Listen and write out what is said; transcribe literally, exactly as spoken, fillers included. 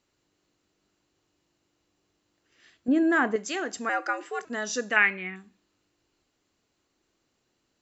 Не надо делать мое комфортное ожидание.